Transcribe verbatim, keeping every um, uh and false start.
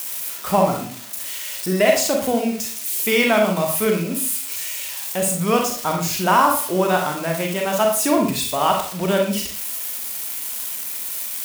kommen. Letzter Punkt, Fehler Nummer fünf. Es wird am Schlaf oder an der Regeneration gespart oder nicht